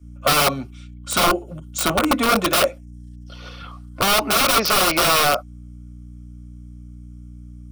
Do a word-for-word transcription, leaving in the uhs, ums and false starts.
Um, so, so what are you doing today? Well, nowadays I, uh,